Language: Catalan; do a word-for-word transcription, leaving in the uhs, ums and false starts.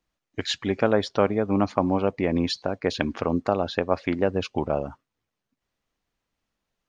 Explica la història d'una famosa pianista que s'enfronta a la seva filla descurada.